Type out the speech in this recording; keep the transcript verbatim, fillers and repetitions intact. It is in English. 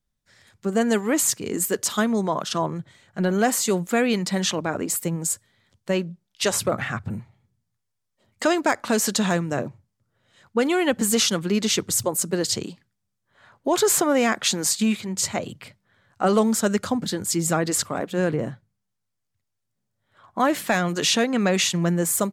But then the risk is that time will march on, and unless you're very intentional about these things, they just won't happen. Coming back closer to home though, when you're in a position of leadership responsibility, what are some of the actions you can take alongside the competencies I described earlier? I've found that showing emotion when there's something